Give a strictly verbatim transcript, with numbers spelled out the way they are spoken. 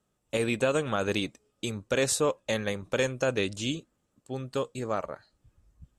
Editado en Madrid, impreso en la imprenta de G. Ibarra.